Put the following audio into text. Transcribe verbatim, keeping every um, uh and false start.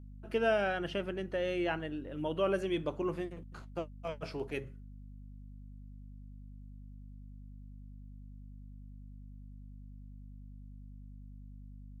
كده انا شايف ان انت ايه يعني الموضوع لازم يبقى كله فيه نقاش وكده.